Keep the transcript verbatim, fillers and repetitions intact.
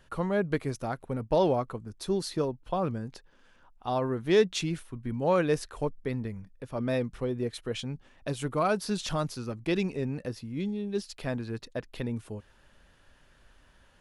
Comrade Bickersdyke when a bulwark of the Tulse Hill Parliament, our revered chief would be more or less court-bending, if I may employ the expression, as regards his chances of getting in as a Unionist candidate at Kenningford.